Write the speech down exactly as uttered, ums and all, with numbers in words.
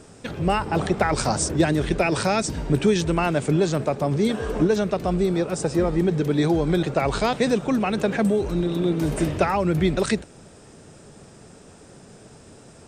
مع القطاع الخاص، يعني القطاع الخاص متواجد معنا في اللجنه تاع التنظيم، اللجنه تاع التنظيم يرأسها سي راضي مدب اللي هو من القطاع الخاص، هذا الكل معناتها نحبوا التعاون ما بين القطاع